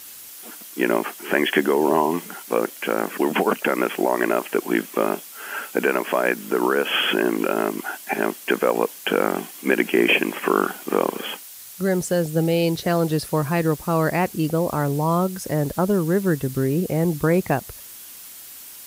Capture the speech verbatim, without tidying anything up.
you know, things could go wrong. But uh, we've worked on this long enough that we've uh, identified the risks and um, have developed uh, mitigation for those. Grimm says the main challenges for hydropower at Eagle are logs and other river debris and breakup.